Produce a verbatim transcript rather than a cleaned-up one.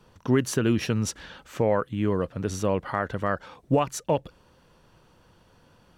Grid Solutions for Europe. And this is all part of our What's Up